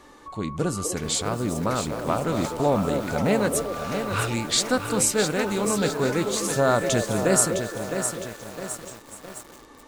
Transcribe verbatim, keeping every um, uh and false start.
koji brzo se rešavaju mali kvarovi, plombe i kamenac, ali šta to sve vredi onome koje već sa četrdeset